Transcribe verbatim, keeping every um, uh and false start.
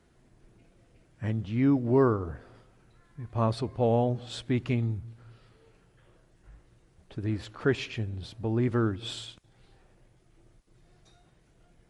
And you were, the Apostle Paul speaking to these Christians, believers,